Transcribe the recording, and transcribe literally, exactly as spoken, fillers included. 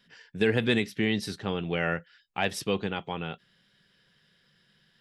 There have been experiences, Cohen, where I've spoken up on a